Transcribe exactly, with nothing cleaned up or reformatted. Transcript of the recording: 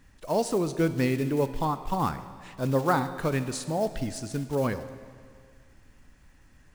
Also is good made into a pot pie, and the rack cut into small pieces and broiled.